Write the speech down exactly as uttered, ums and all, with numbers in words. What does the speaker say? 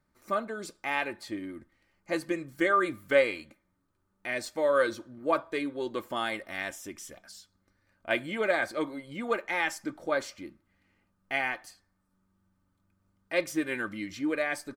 Thunder's attitude has been very vague as far as what they will define as success. Like you would ask, oh, you would ask the question at exit interviews. You would ask the